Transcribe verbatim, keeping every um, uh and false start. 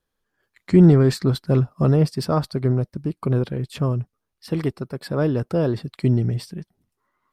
Künnivõistlustel on Eestis aastakümnete pikkune traditsioon - selgitatakse välja tõelised künnimeistrid.